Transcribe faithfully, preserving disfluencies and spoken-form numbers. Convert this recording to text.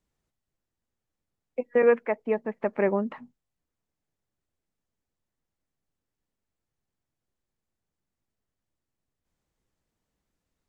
Y luego es capciosa esta pregunta.